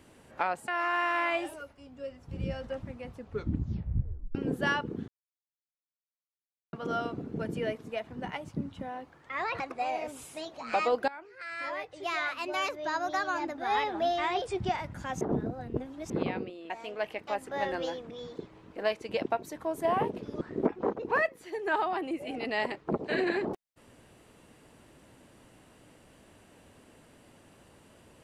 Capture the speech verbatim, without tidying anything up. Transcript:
Uh, guys, I hope you enjoyed this video. Don't forget to put thumbs up below. What do you like to get from the ice cream truck? I like this. Bubble gum? Like yeah, and there's bubble gum on the bottom. I like to get a classic vanilla. Yummy. I think like a classic vanilla. You like to get popsicle, Zach? What? No one is eating it.